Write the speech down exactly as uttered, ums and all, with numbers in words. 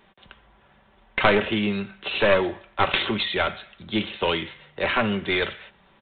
Caer Hun, Llew, Arllwysiad, Ieithoedd, Ehangdir,